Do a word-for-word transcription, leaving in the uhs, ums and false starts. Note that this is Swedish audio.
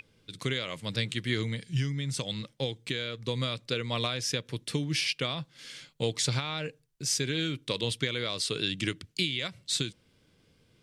Korea, för man tänker på Heung-min Son, och eh, de möter Malaysia på torsdag, och så här ser det ut då. De spelar ju alltså i grupp E, Syd